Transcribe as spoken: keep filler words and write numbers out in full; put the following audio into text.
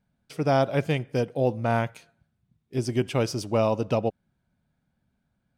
for that. I think that Old Mac is a good choice as well. The double